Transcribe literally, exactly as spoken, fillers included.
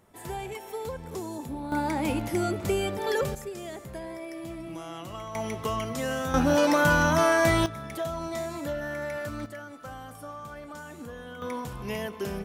giây phút u hoài thương tiếc lúc chia tay mà lòng còn nhớ mãi trong những đêm trăng tà soi mãi lêu nghe từng